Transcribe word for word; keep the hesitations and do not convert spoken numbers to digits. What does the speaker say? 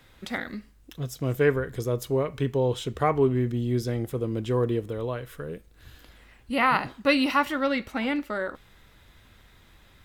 term. That's my favorite because that's what people should probably be using for the majority of their life, right? Yeah, but you have to really plan for